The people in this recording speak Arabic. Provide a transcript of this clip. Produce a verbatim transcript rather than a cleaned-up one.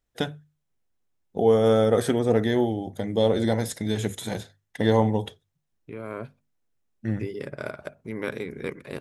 ورئيس الوزراء جه وكان بقى رئيس جامعة اسكندرية، شفته ساعتها كان جاي هو ومراته. يا مم. دي دي ما-